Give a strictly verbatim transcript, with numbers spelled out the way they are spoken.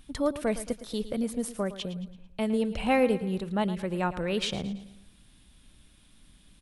He told first of Keith and his misfortune, and the imperative need of money for the operation.